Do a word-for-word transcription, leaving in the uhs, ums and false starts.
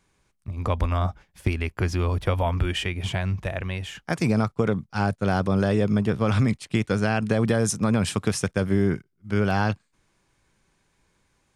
gabona félék közül, hogyha van bőségesen termés. Hát igen, akkor általában lejjebb megy valamikét az ár, de ugye ez nagyon sok összetevőből áll.